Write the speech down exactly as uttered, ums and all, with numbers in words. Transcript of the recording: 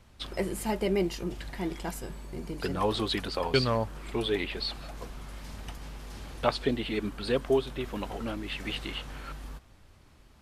Es ist halt der Mensch und keine Klasse in dem Genau Sinn. So sieht es aus. Genau. So sehe ich es. Das finde ich eben sehr positiv und auch unheimlich wichtig.